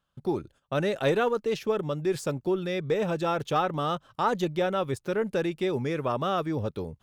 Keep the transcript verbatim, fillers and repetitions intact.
સંકુલ અને ઐરાવતેશ્વર મંદિર સંકુલને બે હજાર ચારમાં આ જગ્યાના વિસ્તરણ તરીકે ઉમેરવામાં આવ્યું હતું.